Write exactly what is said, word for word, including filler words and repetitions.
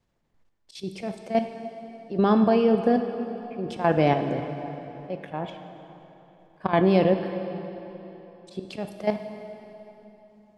Çiğ köfte. İmam bayıldı, hünkâr beğendi. Tekrar. Karnıyarık. Çiğ köfte.